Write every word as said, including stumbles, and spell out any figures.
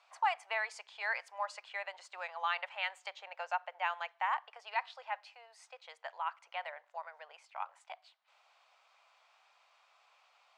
That's why it's very secure. It's more secure than just doing a line of hand stitching that goes up and down like that, because you actually have two stitches that lock together and form a really strong stitch.